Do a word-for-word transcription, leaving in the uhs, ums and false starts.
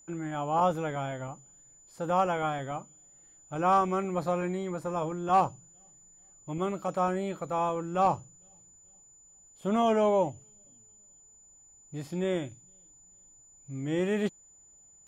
में आवाज़ लगाएगा, सदा लगाएगा, अला मन वसलनी वसलहुल्लाह व मन क़तानी क़ताहुल्लाह। सुनो लोगों, जिसने मेरे